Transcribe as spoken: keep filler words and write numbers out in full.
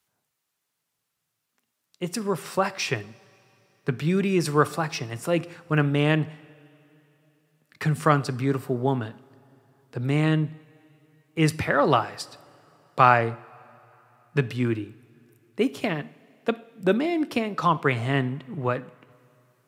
It's a reflection. The beauty is a reflection. It's like when a man confronts a beautiful woman. The man is paralyzed by the beauty. They can't, the, the man can't comprehend what